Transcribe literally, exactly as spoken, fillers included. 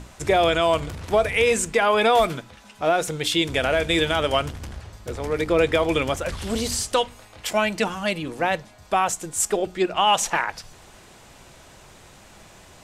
What's going on? What is going on? Oh, that was a machine gun. I don't need another one. There's already got a golden one. Would you stop trying to hide, you rad bastard scorpion arsehat?